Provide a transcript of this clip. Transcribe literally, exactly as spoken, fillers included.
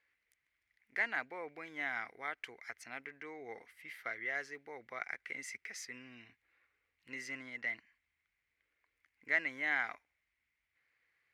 Ghana bɔɔlbɔnyi a wato atena dodo wɔ FIFA wiase bɔɔlbɔ akansi kɛse no mu ne zin yɛ dan. Ghana yi a